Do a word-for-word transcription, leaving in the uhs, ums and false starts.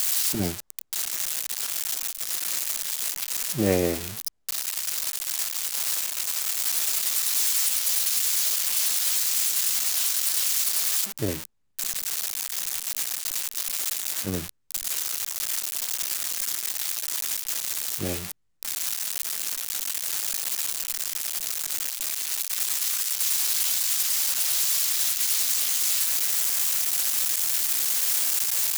네. 네. 네. 음. 네.